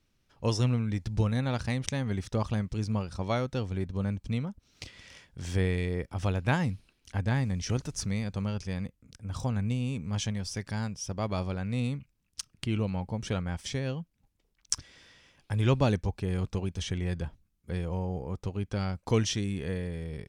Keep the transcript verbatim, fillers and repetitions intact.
עוזרים להם להתבונן על החיים שלהם ולפתוח להם פריזמה רחבה יותר ולהתבונן פנימה. ו... אבל עדיין, עדיין, אני שואל את עצמי, את אומרת לי, אני... נכון, אני, מה שאני עושה כאן, סבבה, אבל אני, כאילו המקום של המאפשר, אני לא בא לפה כאוטוריטה של ידע, או אוטוריטה כלשהי